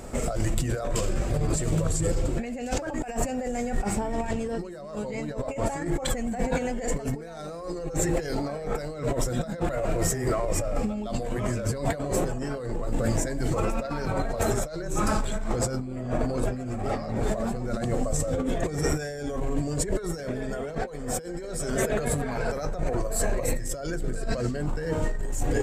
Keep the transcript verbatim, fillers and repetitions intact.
liquidado al cien por ciento. Mencionó la comparación del año pasado, han ido muy abajo, muy abajo. ¿Qué tal sí. porcentaje tienen ustedes calculado? Pues no, no, sí que no tengo el porcentaje, pero pues sí, no, o sea, la, la movilización que hemos tenido en cuanto a incendios forestales o pastizales, pues es muy, muy mínima, ¿no? En comparación del año pasado. Pues desde los municipios de Navajo, incendios, en este caso Maltrata por los pastizales principalmente, este,